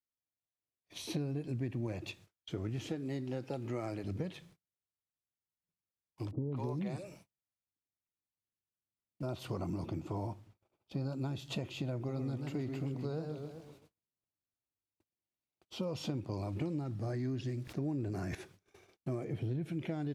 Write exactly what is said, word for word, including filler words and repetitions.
It's still a little bit wet. So we just need to let that dry a little bit. We'll go, go again. again. That's what I'm looking for. See that nice texture I've got on that tree trunk there? So simple. I've done that by using the Wonder Knife. Now, if it's a different kind of